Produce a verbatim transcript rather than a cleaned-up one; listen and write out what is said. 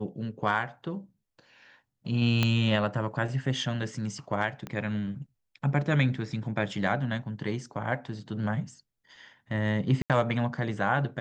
um quarto e ela tava quase fechando, assim, esse quarto, que era num apartamento, assim, compartilhado, né, com três quartos e tudo mais. É, e ficava bem localizado,